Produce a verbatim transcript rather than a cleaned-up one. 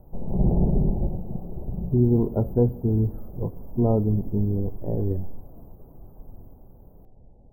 We will assess the risk of flooding in your area.